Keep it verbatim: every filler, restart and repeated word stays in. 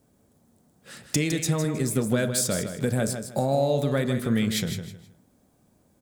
Data telling is the website that has all the right information.